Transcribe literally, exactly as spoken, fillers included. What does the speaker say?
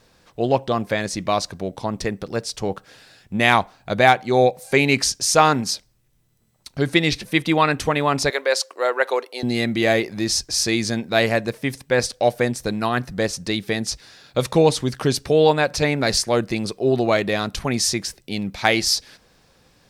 or Locked On Fantasy Basketball content. But let's talk now about your Phoenix Suns, who finished fifty-one and twenty-one, second best record in the N B A this season. They had the fifth best offense, the ninth best defense. Of course, with Chris Paul on that team, they slowed things all the way down, twenty-sixth in pace.